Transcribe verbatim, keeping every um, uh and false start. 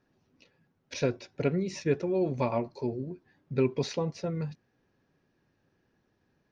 Před první světovou válkou byl poslancem